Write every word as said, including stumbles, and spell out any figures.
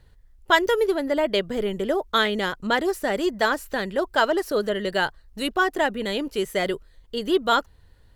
పంతొమ్మిది వందల డబ్బై రెండులో ఆయన మరోసారి దాస్తాన్లో కవల సోదరులుగా ద్విపాత్రాభినయం చేశారు, ఇది బాక్స్